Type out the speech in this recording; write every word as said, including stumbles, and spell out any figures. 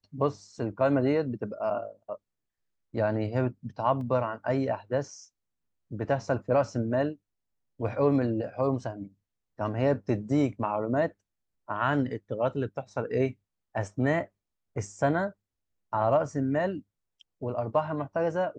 بص القائمة ديت بتبقى، يعني هي بت- بتعبر عن أي أحداث بتحصل في رأس المال وحقوق الم- حقوق المساهمين. تمام، هي بتديك معلومات عن التغيرات اللي بتحصل إيه أثناء السنة على رأس المال والأرباح المحتجزة